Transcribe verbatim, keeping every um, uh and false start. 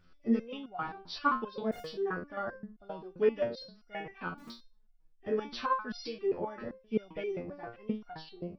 In the meanwhile, Chop was ordered to mount guard below the windows of Granite House, and when Chop received an order, he obeyed it without any questioning.